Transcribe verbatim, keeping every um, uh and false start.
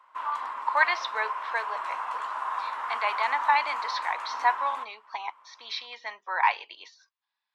Cordes wrote prolifically and identified and described several new plant species and varieties.